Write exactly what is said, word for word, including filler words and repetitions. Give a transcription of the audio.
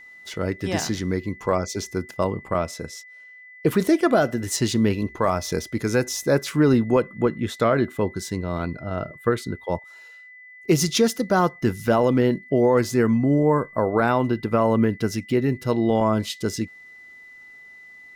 right? The yeah. decision-making process, the development process. If we think about the decision-making process, because that's that's really what, what you started focusing on uh, first, Nicole, is it just about development, or is there more around the development? Does it get into launch? Does it